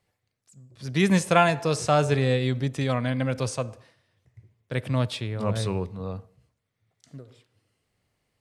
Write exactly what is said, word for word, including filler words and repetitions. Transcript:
s biznis strane to sazrije i u biti ono, ne, ne mre to sad prek noći. Ovaj. Apsolutno, da. Dobro.